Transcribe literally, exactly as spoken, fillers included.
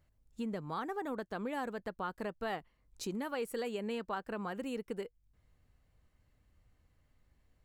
இந்த மாணவனோட தமிழ் ஆர்வத்தை பாக்கறப்ப சின்ன வயசுல என்னைய பாக்கற மாதிரி இருக்குது.